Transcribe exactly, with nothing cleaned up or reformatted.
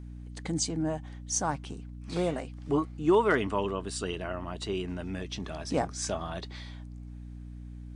consumer psyche, really. Well, you're very involved, obviously, at R M I T in the merchandising yeah. side.